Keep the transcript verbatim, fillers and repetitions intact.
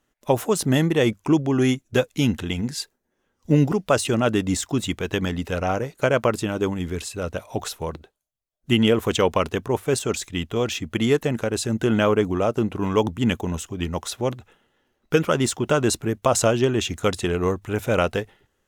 au fost membri ai clubului The Inklings, un grup pasionat de discuții pe teme literare care aparținea de Universitatea Oxford. Din el făceau parte profesori, scriitori și prieteni care se întâlneau regulat într-un loc bine cunoscut din Oxford pentru a discuta despre pasajele și cărțile lor preferate